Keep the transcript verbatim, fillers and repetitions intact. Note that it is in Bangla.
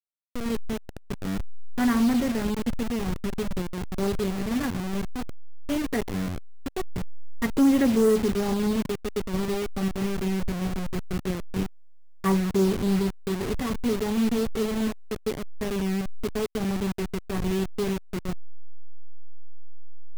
কারণ আমাদের আর তুমি যেটা বলেছিল অন্যান্য আসবে ইনভেস্ট করবে, এটা আসলে যেমন সেটাই আমাদের দেশে চালিয়ে